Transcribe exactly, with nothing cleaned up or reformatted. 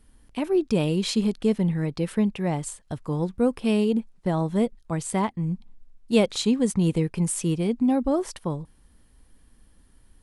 Every day she had given her a different dress of gold brocade, velvet, or satin, yet she was neither conceited nor boastful.